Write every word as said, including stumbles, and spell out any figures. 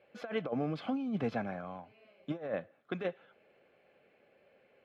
살이 넘으면 성인이 되잖아요. 예. 근데